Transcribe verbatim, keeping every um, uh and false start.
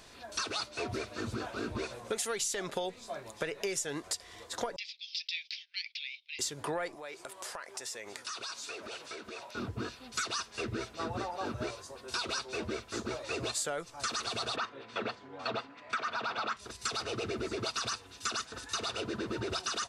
Looks very simple, but it isn't. It's quite difficult to do correctly, but it's a great way of practicing. So,